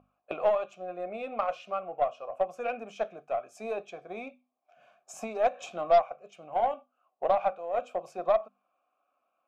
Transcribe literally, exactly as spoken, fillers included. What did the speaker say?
الاو اتش من اليمين مع الشمال مباشره، فبصير عندي بالشكل التالي سي اتش ثلاثة سي اتش لانه راحت اتش من هون وراحت او اتش، فبصير رابطه